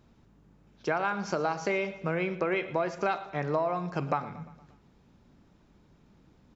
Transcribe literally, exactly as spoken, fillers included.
Jalan Selaseh, Marine Parade Boys Club and Lorong Kembang.